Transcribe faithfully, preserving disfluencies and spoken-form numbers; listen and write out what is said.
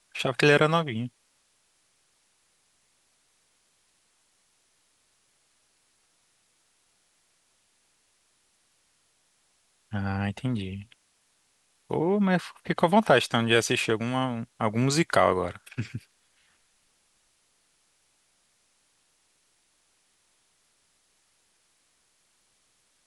Achava que ele era novinho. Ah, entendi. Pô, mas fiquei com vontade então de assistir alguma, algum musical agora.